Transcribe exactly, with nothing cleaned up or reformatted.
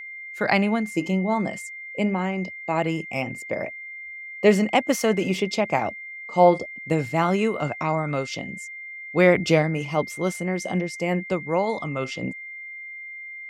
for anyone seeking wellness in mind, body, and spirit. There's an episode that you should check out called The Value of Our Emotions, where Jeremy helps listeners understand the role emotions